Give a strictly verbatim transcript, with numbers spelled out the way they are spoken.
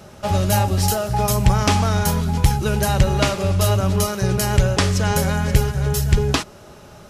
That was stuck on my mind. Learned how to love her, but I'm running out of time.